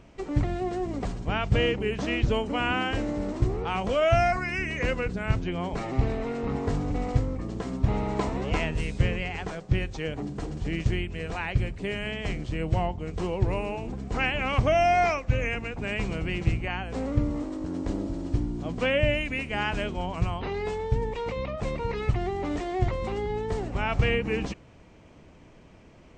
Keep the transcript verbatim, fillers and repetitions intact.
My baby, she's so fine, I worry every time she's home. Yeah, she pretty as a picture, she treat me like a king. She walk into a room, bring a hold to everything. My baby got it, my baby got it going on. My baby, she